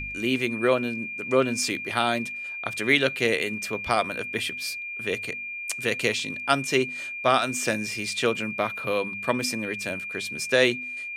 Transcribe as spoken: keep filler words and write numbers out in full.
leaving Ronan, the Ronan suit behind. After relocating to apartment of Bishop's vaca- vacation auntie, Barton sends his children back home, promising the return for Christmas Day.